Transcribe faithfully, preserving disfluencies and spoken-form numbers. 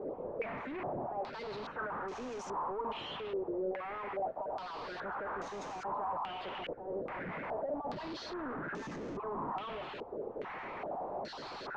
A gente chama budismo, budismo, água, a palavra, a gente vai pedir a gente vai passar a gente vai uma baixinha, eu